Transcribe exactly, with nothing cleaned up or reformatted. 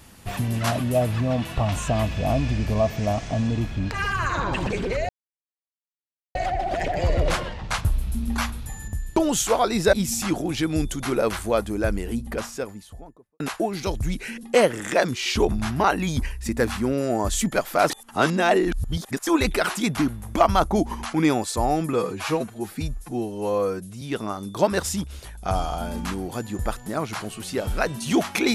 na ya avion pensant an jigi to la fila Ameriki Bonsoir les amis, ici Roger Montou de la Voix de l'Amérique, service francophone. Aujourd'hui, R M Show Mali, cet avion super fast, un Albi, sur les quartiers de Bamako. On est ensemble, j'en profite pour euh, dire un grand merci à nos radios partenaires. Je pense aussi à Radio Clé